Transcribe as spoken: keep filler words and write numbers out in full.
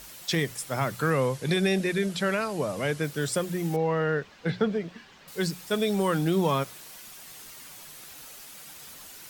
chicks, the hot girl, and then it didn't turn out well, right? That there's something more, there's something, there's something more nuanced